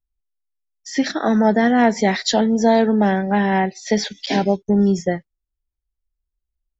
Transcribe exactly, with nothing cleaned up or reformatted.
سیخ آماده رو از یخچال میذاره رو منقل، سه سوت کباب رو میزه.